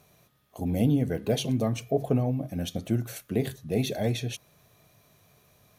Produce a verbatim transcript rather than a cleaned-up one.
Roemenië werd desondanks opgenomen en is natuurlijk verplicht deze eisen...